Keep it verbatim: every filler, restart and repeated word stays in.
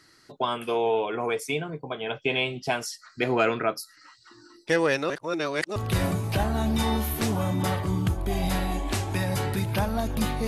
cuando los vecinos, mis compañeros, tienen chance de jugar un rato. Qué bueno, bueno, bueno.